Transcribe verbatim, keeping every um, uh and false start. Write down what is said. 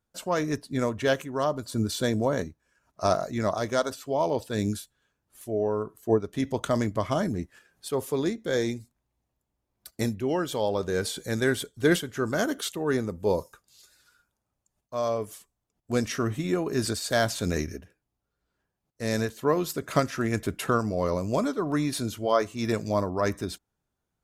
That's why it's, you know, Jackie Robinson the same way. Uh, you know, I got to swallow things for for the people coming behind me. So Felipe endures all of this, and there's there's a dramatic story in the book of when Trujillo is assassinated, and it throws the country into turmoil. And one of the reasons why he didn't want to write this